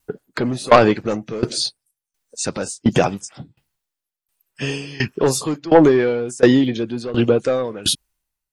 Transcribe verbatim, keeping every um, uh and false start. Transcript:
comme une soirée avec plein de potes, ça passe hyper vite. On se retourne et euh, ça y est, il est déjà deux heures du matin, on a le